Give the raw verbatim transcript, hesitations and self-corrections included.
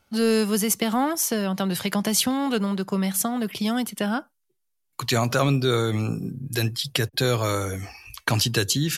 de vos espérances en termes de fréquentation, de nombre de commerçants, de clients, et cetera? Écoutez, en termes de, d'indicateurs euh, quantitatifs,